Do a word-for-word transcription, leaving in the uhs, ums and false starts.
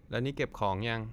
แล้วนี่เก็บของยัง